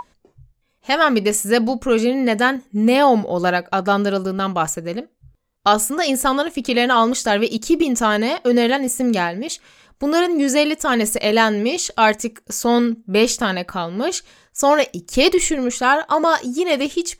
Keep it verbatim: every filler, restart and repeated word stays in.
Hemen bir de size bu projenin neden NEOM olarak adlandırıldığından bahsedelim. Aslında insanların fikirlerini almışlar ve iki bin tane önerilen isim gelmiş. Bunların yüz elli tanesi elenmiş, artık son beş tane kalmış. Sonra ikiye düşürmüşler ama yine de hiç